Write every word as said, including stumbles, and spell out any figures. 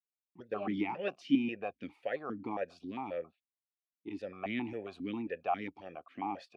The reality that the fire gods love is a man who was willing to die upon the cross to